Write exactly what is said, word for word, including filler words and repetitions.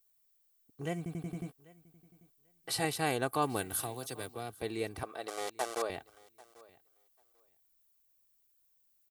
เล่นใช่ๆแล้วก็เหมือนเขาก็จะแบบว่าไปเรียนทำแอนิเมชันด้วยอ่ะ